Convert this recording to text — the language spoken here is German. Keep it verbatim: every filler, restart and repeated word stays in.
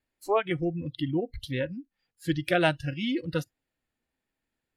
vorgehoben und gelobt werden für die Galanterie und das